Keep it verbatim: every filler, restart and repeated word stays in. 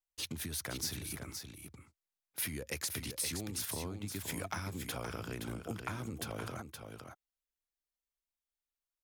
fürs ganze Leben. Für Expeditionsfreudige, für Abenteurerinnen und Abenteurer.